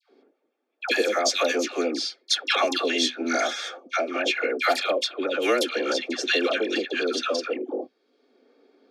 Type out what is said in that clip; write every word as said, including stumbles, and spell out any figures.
bit of outside influence, compilation math, and nitro back up to where they weren't doing anything because they don't think they could do it themselves anymore.